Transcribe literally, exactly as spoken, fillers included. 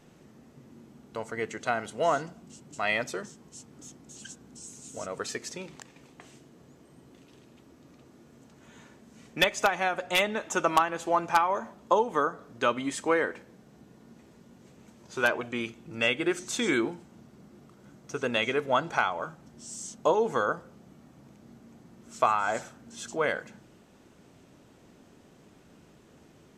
Don't forget your times one. My answer, one over sixteen. Next I have n to the minus one power over w squared. So that would be negative two to the negative one power over five squared.